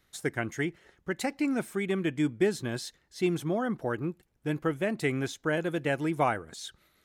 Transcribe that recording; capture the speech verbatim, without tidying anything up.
the country, protecting the freedom to do business seems more important than preventing the spread of a deadly virus.